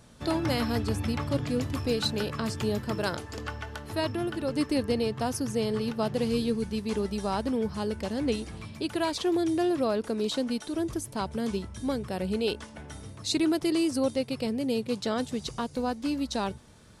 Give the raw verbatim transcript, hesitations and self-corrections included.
ਤੋਂ ਮੈਂ ਹਾਂ ਜਸਦੀਪ ਕੌਰ ਗਿੱਲ ਤੇ ਪੇਸ਼ ਨੇ ਅੱਜ ਦੀਆਂ ਖਬਰਾਂ। ਫੈਡਰਲ ਵਿਰੋਧੀ ਧਿਰ ਦੇ ਨੇਤਾ ਸੁਜ਼ੈਨ ਲਈ ਵੱਧ ਰਹੇ ਯਹੂਦੀ ਵਿਰੋਧੀਵਾਦ ਨੂੰ ਹੱਲ ਕਰਨ ਲਈ ਇੱਕ ਰਾਸ਼ਟਰਮੰਡਲ ਰਾਇਲ ਕਮਿਸ਼ਨ ਦੀ ਤੁਰੰਤ ਸਥਾਪਨਾ ਦੀ ਮੰਗ ਕਰ ਰਹੇ ਨੇ। ਸ਼੍ਰੀਮਤੀ ਲਈ ਜ਼ੋਰ ਦੇ ਕੇ ਕਹਿੰਦੇ ਨੇ ਕਿ ਜਾਂਚ ਵਿੱਚ ਅੱਤਵਾਦੀ ਵਿਚਾਰ